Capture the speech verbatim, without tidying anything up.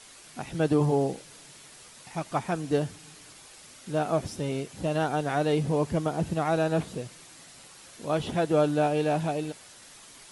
أحمده حق حمده لا أحصي ثناء عليه وكما أثنى على نفسه، وأشهد أن لا إله إلا